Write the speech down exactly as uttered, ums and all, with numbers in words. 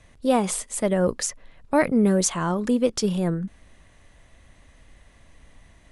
"Yes," said Oakes. "Barton knows how. Leave it to him."